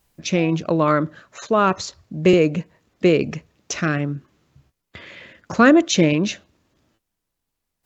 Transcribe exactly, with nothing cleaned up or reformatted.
change alarm flops big, big time. Climate change